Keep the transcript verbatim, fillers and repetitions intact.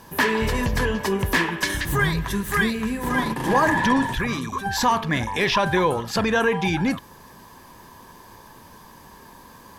one two three साथ में एशा देओल, समीरा रेड्डी, नित